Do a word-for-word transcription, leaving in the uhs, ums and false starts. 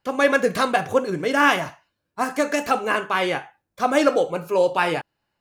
ทำไมมันถึงทำแบบคนอื่นไม่ได้อ่ะอ่ะแค่แค่ทำงานไปอ่ะทำให้ระบบมันโฟลว์ไปอ่ะ